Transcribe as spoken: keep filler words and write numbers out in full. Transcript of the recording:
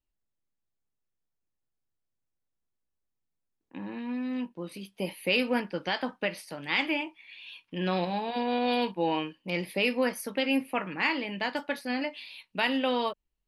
Mm, pusiste Facebook en tus datos personales. No, po, el Facebook es súper informal. En datos personales van los